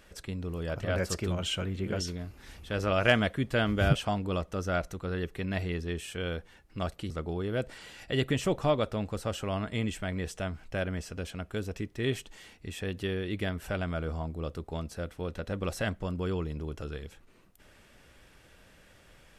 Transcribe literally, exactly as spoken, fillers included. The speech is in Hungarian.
Indulóját játszottunk. Marssal, így igaz. Igen. És ezzel a remek ütemben és hangulattal zártuk az egyébként nehéz és uh, nagy kihívó évet. Egyébként sok hallgatónkhoz hasonlóan én is megnéztem természetesen a közvetítést, és egy uh, igen felemelő hangulatú koncert volt, tehát ebből a szempontból jól indult az év.